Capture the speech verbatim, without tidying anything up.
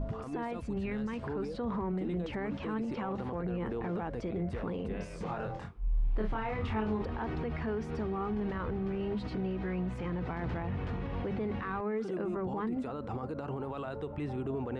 Sides near my coastal home in Ventura County, California, erupted in flames. The fire traveled up the coast along the mountain range to neighboring Santa Barbara. Within hours, over one